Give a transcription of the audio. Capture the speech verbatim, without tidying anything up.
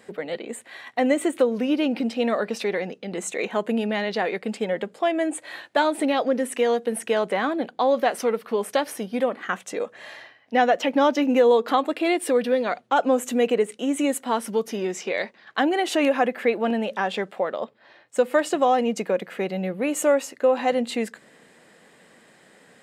Kubernetes. And this is the leading container orchestrator in the industry, helping you manage out your container deployments, balancing out when to scale up and scale down, and all of that sort of cool stuff so you don't have to. Now that technology can get a little complicated, so we're doing our utmost to make it as easy as possible to use here. I'm going to show you how to create one in the Azure portal. So first of all, I need to go to create a new resource. Go ahead and choose